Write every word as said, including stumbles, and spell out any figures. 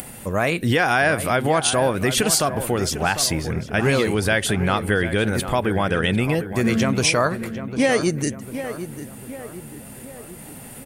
Right? Yeah, I have. Right? I've watched yeah, all of it. They should have stopped before this last season. I really? think it was actually not very good, and that's probably why they're ending it. Did they jump the shark? Yeah. It, it,